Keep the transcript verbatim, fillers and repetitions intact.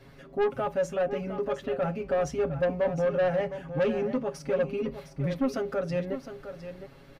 Court का फैसला आते हिंदू पक्ष ने कहा कि काशी अब बम बम बोल रहा है। वहीं हिंदू पक्ष के वकील विष्णु शंकर जैन ने